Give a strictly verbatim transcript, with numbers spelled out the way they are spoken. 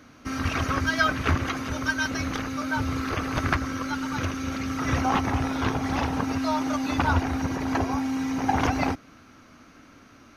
So ngayon, subukan natin tulak. Tulak kamay. Ito. Ito ang problema.